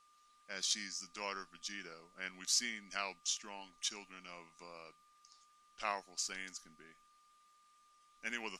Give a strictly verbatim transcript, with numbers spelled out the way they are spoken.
as she's the daughter of Vegito, and we've seen how strong children of uh, powerful Saiyans can be. Anyone with